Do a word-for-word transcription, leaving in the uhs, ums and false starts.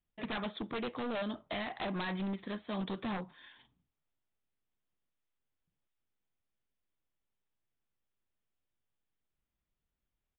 que tava super decolando, é, é má administração total.